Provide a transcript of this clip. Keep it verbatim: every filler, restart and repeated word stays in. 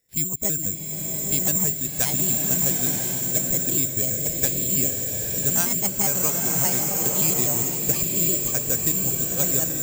في متلمذ في منهج للتعليم، منهج للتدريب، التغيير. إذا ما عندك هاي الرغبة، هاي التغيير والتحقيق حتى تنمو وتتغير،